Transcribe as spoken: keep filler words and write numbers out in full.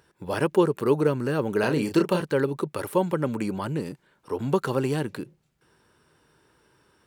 வரப்போற புரோகிராம்ல அவங்களால எதிர்பார்த்த அளவுக்கு பெர்ஃபார்ம் பண்ண முடியுமான்னு ரொம்ப கவலையா இருக்கு.